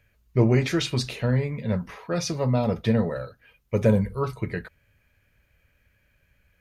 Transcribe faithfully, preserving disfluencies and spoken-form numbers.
The waitress was carrying an impressive amount of dinnerware, but then an earthquake occurred.